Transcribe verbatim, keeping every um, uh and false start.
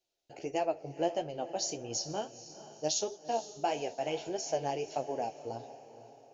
Que cridava completament al pessimisme, de sobte va i apareix un escenari favorable.